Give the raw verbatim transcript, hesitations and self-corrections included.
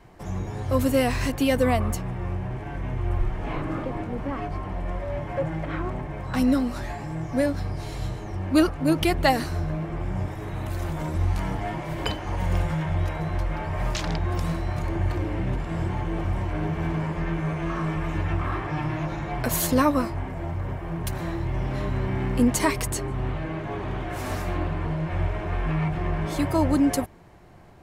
Over there, at the other end. Get through that. But how? I know. We'll... We'll... We'll get there. A flower. Intact. Hugo wouldn't have...